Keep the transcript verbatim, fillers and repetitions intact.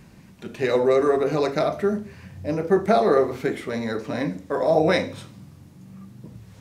The tail rotor of a helicopter and the propeller of a fixed-wing airplane are all wings.